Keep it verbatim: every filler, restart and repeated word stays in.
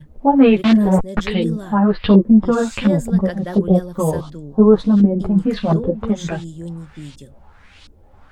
One evening I was talking to a carpenter at the dead horse who was lamenting his want of timber.